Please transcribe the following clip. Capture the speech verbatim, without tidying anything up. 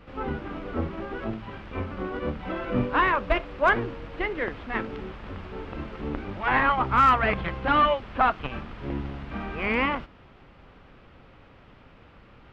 I'll bet one ginger snap. Well, all right, you're so cookie. Yeah?